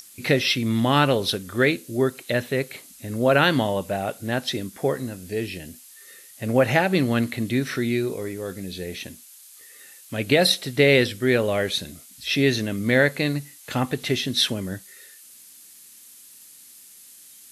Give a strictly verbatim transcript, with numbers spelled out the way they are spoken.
because she models a great work ethic and what I'm all about, and that's the importance of vision and what having one can do for you or your organization. My guest today is Bria Larson. She is an American competition swimmer